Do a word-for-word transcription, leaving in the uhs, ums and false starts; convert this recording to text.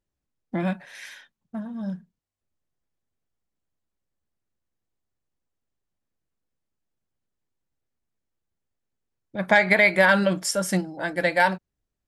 Aham. Ah, é para agregar no, assim, agregar.